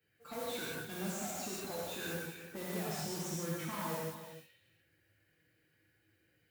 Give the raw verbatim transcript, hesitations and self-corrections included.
culture, unless it's your culture, then yes, use the word tribe.